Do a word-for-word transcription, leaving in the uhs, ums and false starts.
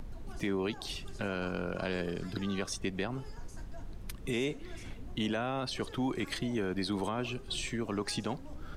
théorique euh, à la, de l'université de Berne. Et il a surtout écrit euh, des ouvrages sur l'Occident,